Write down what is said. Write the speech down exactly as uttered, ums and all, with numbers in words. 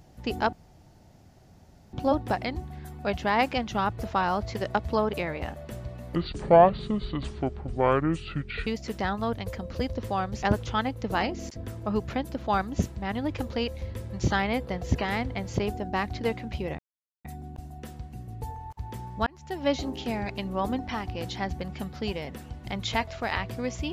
the upload button or drag and drop the file to the upload area. This process is for providers who choose to download and complete the forms electronic device, or who print the forms, manually complete and sign it, then scan and save them back to their computer. Once the Vision Care enrollment package has been completed and checked for accuracy,